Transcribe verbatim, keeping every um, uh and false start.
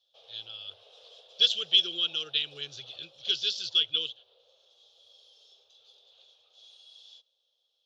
And uh, this would be the one Notre Dame wins again, because this is like no.